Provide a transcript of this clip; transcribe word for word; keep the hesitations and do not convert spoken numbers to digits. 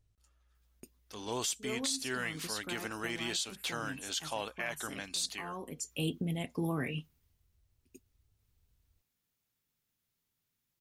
The low-speed steering for a given radius of turn is called Ackermann steer. All its eight-minute glory.